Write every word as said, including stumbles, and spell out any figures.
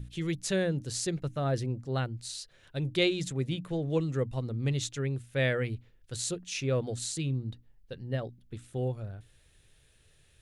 He returned the sympathizing glance, and gazed with equal wonder upon the ministering fairy, for such she almost seemed, that knelt before her.